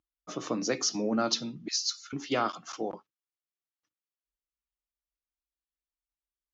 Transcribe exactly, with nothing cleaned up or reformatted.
von sechs Monaten bis zu fünf Jahren vor.